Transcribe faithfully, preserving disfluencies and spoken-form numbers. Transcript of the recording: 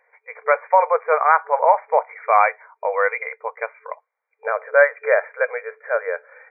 You can press the follow button on Apple or Spotify or wherever you get your podcasts from. Now, today's guest, let me just tell you,